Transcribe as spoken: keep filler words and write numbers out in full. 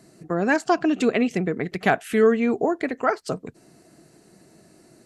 That's not going to do anything but make the cat fear you or get aggressive with you.